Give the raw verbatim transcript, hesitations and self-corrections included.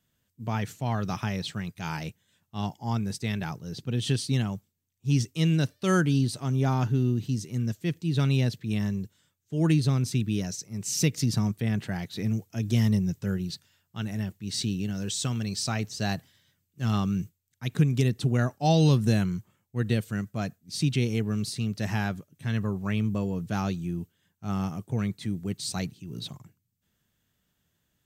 by far the highest ranked guy uh, on the standout list. But it's just, you know, he's in the thirties on Yahoo. He's in the fifties on E S P N, forties on C B S, and sixties on Fantrax, and again in the thirties on N F B C. You know, there's so many sites that um, I couldn't get it to where all of them were different, but C J Abrams seemed to have kind of a rainbow of value uh, according to which site he was on.